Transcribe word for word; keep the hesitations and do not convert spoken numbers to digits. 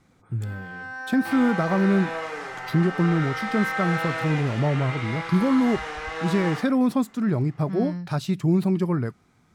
네. 챔스 나가면은 중계권료 뭐 출전 수당해서 그런 게 어마어마하거든요. 그걸로 이제 새로운 선수들을 영입하고 음. 다시 좋은 성적을 내,